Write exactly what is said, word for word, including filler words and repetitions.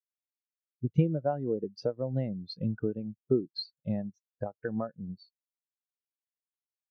The team evaluated several names, including Boots and Doctor Martens.